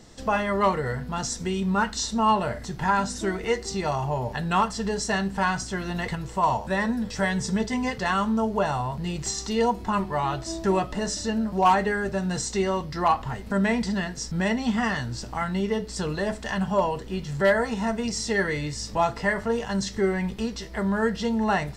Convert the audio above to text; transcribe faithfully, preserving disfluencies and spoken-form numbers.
by a rotor must be much smaller to pass through its yaw hole and not to descend faster than it can fall. Then, transmitting it down the well needs steel pump rods to a piston wider than the steel drop pipe. For maintenance, many hands are needed to lift and hold each very heavy series while carefully unscrewing each emerging length